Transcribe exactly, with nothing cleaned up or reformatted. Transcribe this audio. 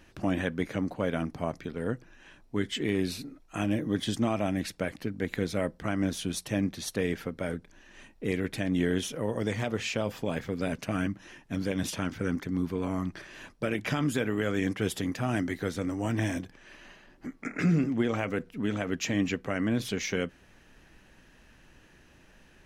point had become quite unpopular, which is un- which is not unexpected because our prime ministers tend to stay for about eight or ten years, or, or they have a shelf life of that time, and then it's time for them to move along. But it comes at a really interesting time because, on the one hand, we'll have a we'll have a change of prime ministership.